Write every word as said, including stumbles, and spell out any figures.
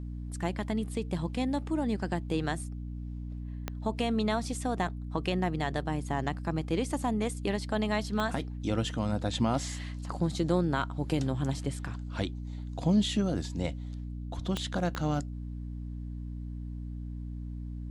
使い方について保険のプロに伺っています。保険見直し相談、保険ナビのアドバイザー中亀照久さんです。よろしくお願いします。はい、よろしくお願いいたします。今週どんな保険のお話ですか？はい、今週はですね、今年から変わった